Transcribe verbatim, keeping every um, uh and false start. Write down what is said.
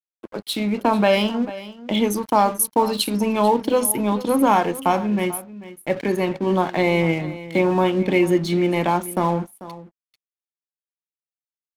Eu tive também resultados positivos em outras, em outras áreas, sabe? Mas, é, por exemplo, na- é, tem uma empresa de mineração